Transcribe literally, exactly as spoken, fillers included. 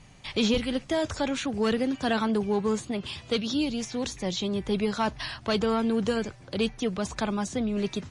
Жергілікті атқарушы орган Қарағанды облысының табиғи ресурстар және табиғат пайдалануды реттеу басқармасы мемлекеттік